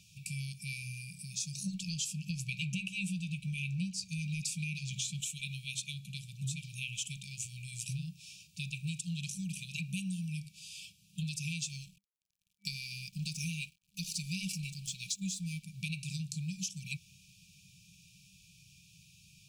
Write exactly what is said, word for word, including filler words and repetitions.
Ik, uh, uh, zo goed als vanaf ben. Ik denk in ieder geval dat ik mij niet uh, laat verleiden als ik straks voor N O S elke dag wat moet zeggen wat Harry stuurt over Louvre, dat ik niet onder de gordel ga. Ik ben namelijk, omdat hij zo, uh, omdat hij achterwege liet om zijn excuus te maken, ben ik rankeneus geworden.